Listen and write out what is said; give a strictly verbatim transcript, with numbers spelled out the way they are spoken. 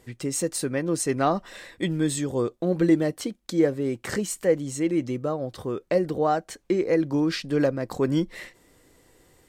Débuté cette semaine au Sénat, une mesure emblématique qui avait cristallisé les débats entre aile droite et aile gauche de la Macronie.